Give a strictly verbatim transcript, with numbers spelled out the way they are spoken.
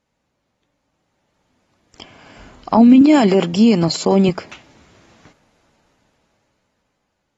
А у меня аллергия на соник.